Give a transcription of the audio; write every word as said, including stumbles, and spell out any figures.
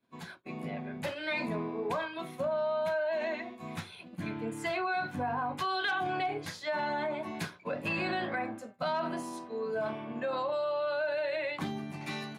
We've never been ranked number one before. You can say we're a proud Bulldog nation. We're even ranked above the school up north.